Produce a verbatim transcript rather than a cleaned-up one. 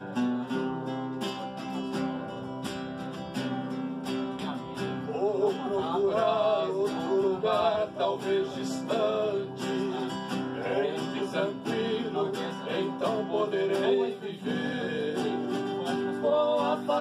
Vou procurar outro lugar, talvez distante, bem tranquilo, então poderei viver. Vou